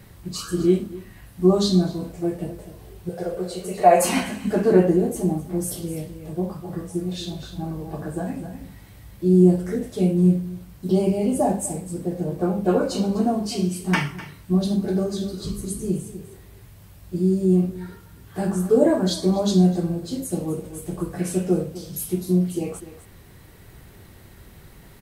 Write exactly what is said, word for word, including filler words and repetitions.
учителей вложено вот в этот в эту рабочую тетрадь, которая дается нам после того, как урок завершен, нам его показали. И открытки, они для реализации вот этого, того, того, чему мы научились там. Можно продолжить учиться здесь. И так здорово, что можно этому учиться вот с такой красотой, с таким текстом.